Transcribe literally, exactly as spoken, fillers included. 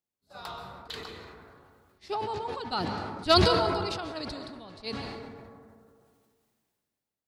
সোম মঙ্গলবার যন্ত্র মন্তরে সংগ্রামী যৌথ মঞ্চের